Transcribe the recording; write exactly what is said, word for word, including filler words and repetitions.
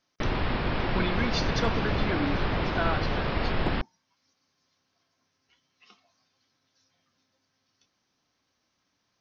When you reach the top of the dune artifact,